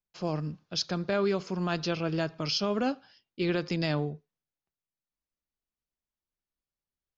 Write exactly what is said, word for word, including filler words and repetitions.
forn, escampeu-hi el formatge ratllat per sobre i gratineu-ho.